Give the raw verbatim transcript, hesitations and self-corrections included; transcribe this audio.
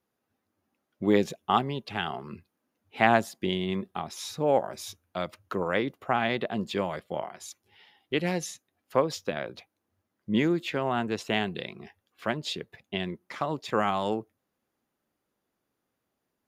with Army-Town has been a source of great pride and joy for us. It has fostered mutual understanding, friendship, and cultural